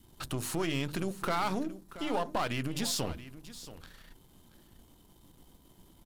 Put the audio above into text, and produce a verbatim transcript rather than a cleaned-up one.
foi entre o carro e o aparelho de som.